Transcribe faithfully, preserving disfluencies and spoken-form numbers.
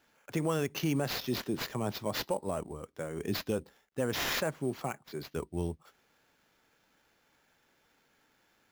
I think one of the key messages that's come out of our Spotlight work, though, is that there are several factors that will